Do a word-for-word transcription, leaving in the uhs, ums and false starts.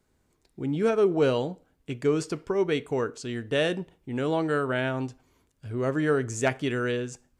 When you have a will, it goes to probate court. So you're dead, you're no longer around. Whoever your executor is